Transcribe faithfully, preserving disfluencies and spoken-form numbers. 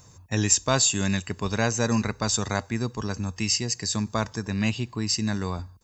el espacio en el que podrás dar un repaso rápido por las noticias que son parte de México y Sinaloa.